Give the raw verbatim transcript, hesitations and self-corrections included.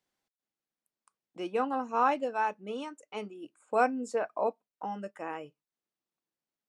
De jonge heide waard meand en dy fuorren se op oan de kei.